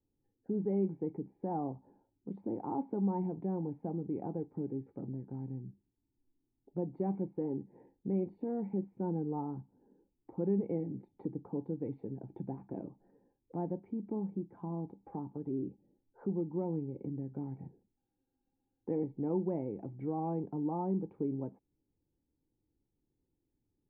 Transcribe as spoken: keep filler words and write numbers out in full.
whose eggs they could sell, which they also might have done with some of the other produce from their garden. But Jefferson made sure his son-in-law put an end to the cultivation of tobacco by the people he called property who were growing it in their garden. There is no way of drawing a line between what's